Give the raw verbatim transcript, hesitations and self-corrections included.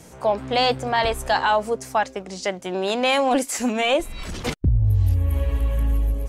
complet, mai ales că a avut foarte grijă de mine. Mulțumesc!